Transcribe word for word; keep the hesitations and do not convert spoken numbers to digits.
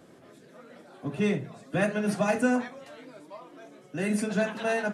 Okay, Batman ist weiter. Ladies and Gentlemen.